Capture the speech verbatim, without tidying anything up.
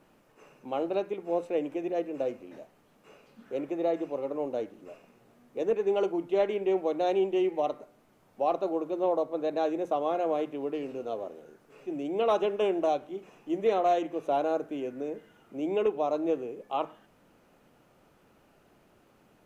മണ്ഡലത്തിൽ പോസ്റ്റർ എനിക്കെതിരായിട്ടുണ്ടായിട്ടില്ല, എനിക്കെതിരായിട്ട് പ്രകടനം ഉണ്ടായിട്ടില്ല. എന്നിട്ട് നിങ്ങൾ കുറ്റ്യാടിൻ്റെയും പൊന്നാനിൻ്റെയും വാർത്ത വാർത്ത കൊടുക്കുന്നതോടൊപ്പം തന്നെ അതിന് സമാനമായിട്ട് ഇവിടെ ഉണ്ട് എന്നാണ് പറഞ്ഞത്. നിങ്ങൾ അജണ്ട ഉണ്ടാക്കി ഇന്ത്യ ആളായിരിക്കും സ്ഥാനാർത്ഥി എന്ന് നിങ്ങൾ പറഞ്ഞത്